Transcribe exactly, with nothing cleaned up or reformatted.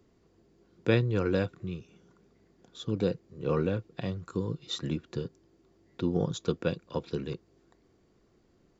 Bend your left knee so that your left ankle is lifted towards the back of the leg.